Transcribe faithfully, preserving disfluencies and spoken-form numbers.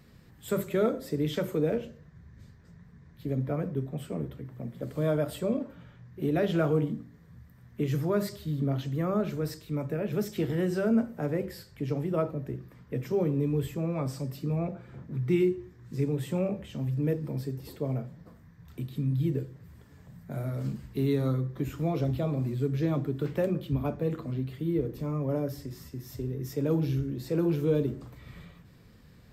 Sauf que c'est l'échafaudage qui va me permettre de construire le truc. Donc la première version, et là je la relis, et je vois ce qui marche bien, je vois ce qui m'intéresse, je vois ce qui résonne avec ce que j'ai envie de raconter. Il y a toujours une émotion, un sentiment, ou des émotions que j'ai envie de mettre dans cette histoire-là, et qui me guident. Euh, et euh, que souvent j'incarne dans des objets un peu totems qui me rappellent quand j'écris, euh, tiens, voilà, c'est là où je, c'est là où je veux aller.